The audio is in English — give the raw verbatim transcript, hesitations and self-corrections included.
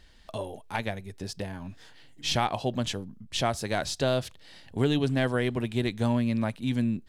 oh, I got to get this down. Shot a whole bunch of shots that got stuffed. Really was never able to get it going. And like even